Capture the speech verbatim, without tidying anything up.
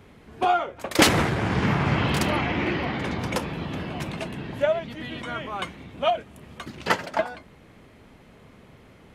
Fire! seventeen, load it!